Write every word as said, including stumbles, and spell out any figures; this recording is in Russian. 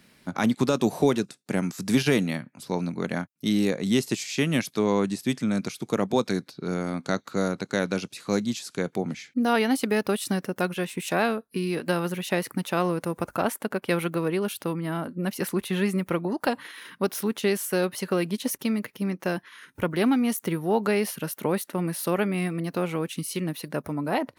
они куда-то уходят прям в движение, условно говоря. И есть ощущение, что действительно эта штука работает э, как э, такая даже психологическая помощь. Да, я на себе точно это также ощущаю. И да, возвращаясь к началу этого подкаста, как я уже говорила, что у меня на все случаи жизни прогулка. Вот в случае с психологическими какими-то проблемами, с тревогой, с расстройством и ссорами мне тоже очень сильно всегда помогает.